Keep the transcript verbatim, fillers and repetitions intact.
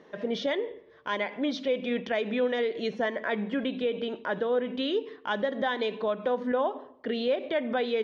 Definition: an administrative tribunal is an adjudicating authority other than a court of law created by a